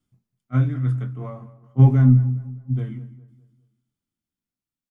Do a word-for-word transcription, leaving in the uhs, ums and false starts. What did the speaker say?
Ali rescató a Hogan del